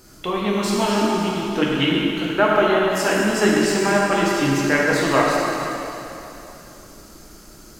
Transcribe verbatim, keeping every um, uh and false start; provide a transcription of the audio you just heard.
итоге мы сможем увидеть тот день, когда появится независимое палестинское государство.